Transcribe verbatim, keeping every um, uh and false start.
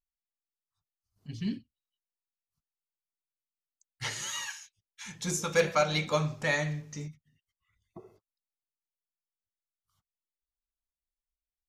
Mhm. Giusto per farli contenti.